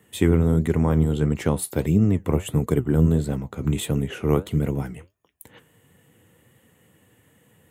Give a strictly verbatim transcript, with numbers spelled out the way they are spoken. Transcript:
Северную Германию замечал старинный, прочно укрепленный замок, обнесенный широкими рвами.